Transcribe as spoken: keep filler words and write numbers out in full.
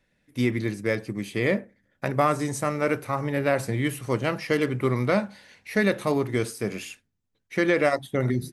diyebiliriz belki bu şeye. Hani bazı insanları tahmin edersiniz. Yusuf hocam şöyle bir durumda şöyle tavır gösterir. Şöyle reaksiyon gösterir.